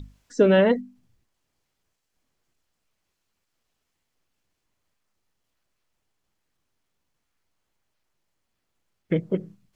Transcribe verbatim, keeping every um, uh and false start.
Isso, né?